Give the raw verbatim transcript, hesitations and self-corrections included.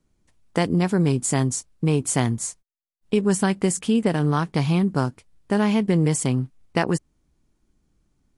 That never made sense, made sense. It was like this key that unlocked a handbook that I had been missing, that was